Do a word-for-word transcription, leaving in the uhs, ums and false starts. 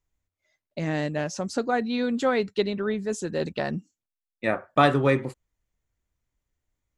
And uh, so I'm so glad you enjoyed getting to revisit it again. Yeah. By the way, before